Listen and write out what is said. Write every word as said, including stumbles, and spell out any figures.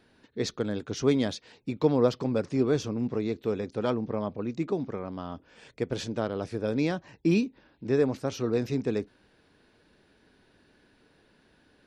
es con el que sueñas y cómo lo has convertido eso en un proyecto electoral, un programa político, un programa que presentar a la ciudadanía y de demostrar solvencia intelectual.